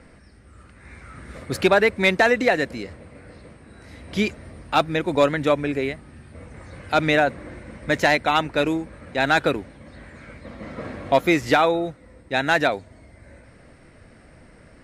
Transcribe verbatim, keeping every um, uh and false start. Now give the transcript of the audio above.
उसके बाद एक मेंटालिटी आ जाती है कि अब मेरे को गवर्नमेंट जॉब मिल गई है, अब मेरा मैं चाहे काम करूं या ना करूं, ऑफिस जाऊं या ना जाऊं,